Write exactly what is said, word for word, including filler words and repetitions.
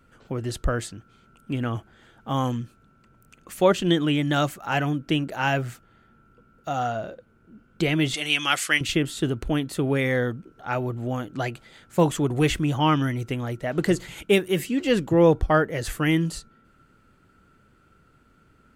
or this person, you know. Um, fortunately enough, I don't think I've uh, damaged any of my friendships to the point to where I would want, like, folks would wish me harm or anything like that. Because if, if you just grow apart as friends,